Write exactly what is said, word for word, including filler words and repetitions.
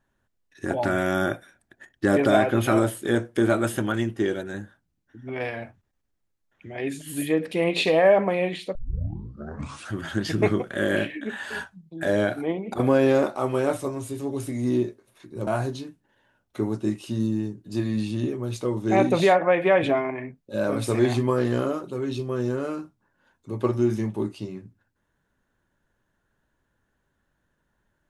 Já Bom, tá, já tá pesado cansado, já. é pesado a semana inteira, né? É, mas do jeito que a gente é, amanhã a gente tá. De novo. É, é, Nem. amanhã, amanhã só não sei se vou conseguir ficar tarde, porque eu vou ter que dirigir, mas É, tu talvez, via... vai viajar, né? é, Tá mas talvez de certo. manhã, talvez de manhã eu vou produzir um pouquinho.